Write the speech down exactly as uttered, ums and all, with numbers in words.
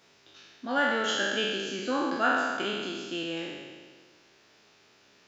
молодежка третий сезон двадцать третья серия